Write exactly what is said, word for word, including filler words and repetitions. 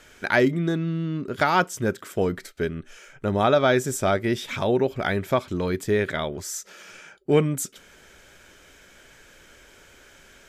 eigenen Rat nicht gefolgt bin. Normalerweise sage ich, hau doch einfach Leute raus. Und